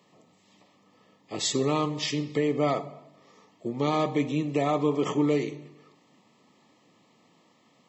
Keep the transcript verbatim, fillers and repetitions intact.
הסולם ש"פ ו' ומה בגין דאבו וכולי.